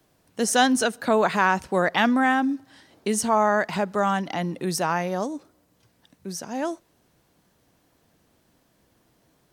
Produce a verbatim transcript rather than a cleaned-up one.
The sons of Kohath were Amram, Izhar, Hebron, and Uzziel. Uzziel?